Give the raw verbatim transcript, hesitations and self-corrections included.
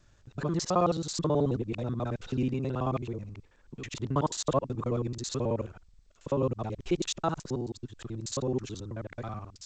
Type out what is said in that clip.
The stars slowly began by pleading and arguing, which did not stop the growing disorder, followed by pitched battles between soldiers and their guards.